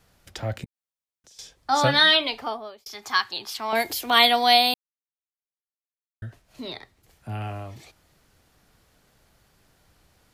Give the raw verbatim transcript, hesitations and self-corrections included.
Talking. Oh, Some... and I'm the co-host of Talking Shorts, by the way. Yeah. Um.